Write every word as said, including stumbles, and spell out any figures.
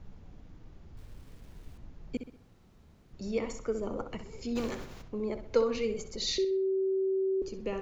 Я сказала: Афина, у меня тоже есть ошибки, у тебя.